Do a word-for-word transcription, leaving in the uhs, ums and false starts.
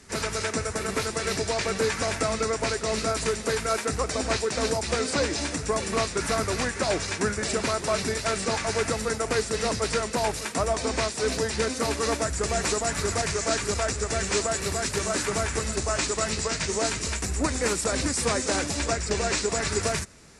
Everybody come dance with me, now check out the mic with the rough and see. From London town to we go, release your mind, body and slow. And we jump in the bass, we got the tempo. I love the massive weekend show. Gonna back to back to back to back to back to back to back to back to back to back to back to back to back to back to back. We're gonna say just like that, back to back to back to back.